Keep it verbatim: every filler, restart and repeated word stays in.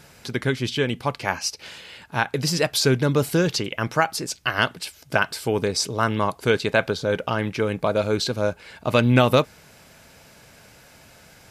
to the Coach's Journey podcast. Uh, this is episode number thirty, and perhaps it's apt that for this landmark thirtieth episode, I'm joined by the host of a of another